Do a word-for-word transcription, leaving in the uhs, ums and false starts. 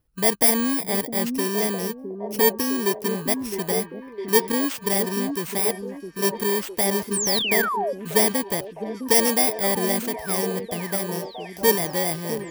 برطانیہ اور آسٹریلیا میں چھوٹی لیکن بدشدہ لیپروس برادریوں کے ساتھ لیپروس تعارفی طور پر زیادہ تر کینیڈا اور ریاست ہائے متحدہ میں پھیلا گیا ہے۔